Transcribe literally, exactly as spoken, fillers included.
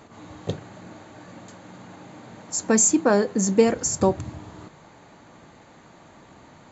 спасибо сбер стоп